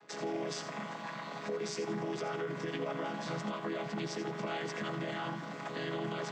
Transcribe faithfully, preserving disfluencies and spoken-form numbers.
Scores. forty-seven balls, one hundred thirty-one runs. That's not very often you see the players come down and almost